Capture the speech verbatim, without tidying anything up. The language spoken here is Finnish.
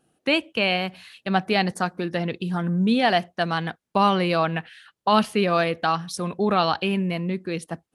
tekee, ja mä tiedän, että sä oot kyllä tehnyt ihan mielettömän paljon asioita sun uralla ennen nykyistä